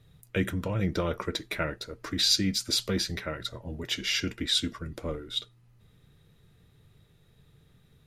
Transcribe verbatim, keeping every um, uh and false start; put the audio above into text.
A combining diacritic character precedes the spacing character on which it should be superimposed.